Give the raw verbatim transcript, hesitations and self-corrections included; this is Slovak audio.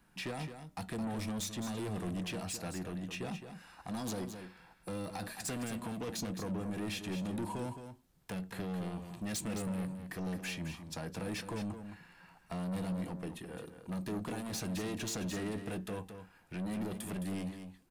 aké možnosti mali jeho rodičia a starí rodičia. A naozaj, ak chceme komplexné problémy riešiť jednoducho, tak nesmerujeme k lepším zajtrajškom. A nedá mi opäť, na tej Ukrajine sa deje, čo sa deje, preto, že niekto tvrdí,